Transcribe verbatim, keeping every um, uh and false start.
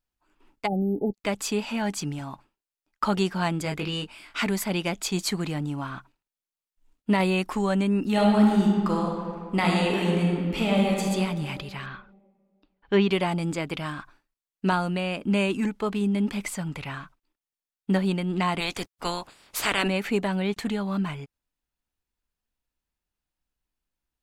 땅이 옷같이 헤어지며 거기 거한 자들이 하루살이같이 죽으려니와 나의 구원은 영원히 있고 나의 의는 패하여지지 아니하리라. 의를 아는 자들아, 마음에 내 율법이 있는 백성들아, 너희는 나를 듣고 사람의 회방을 두려워 말라.